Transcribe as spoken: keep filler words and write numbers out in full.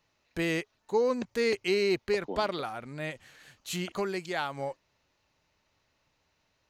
Conte, e per Conte. parlarne ci colleghiamo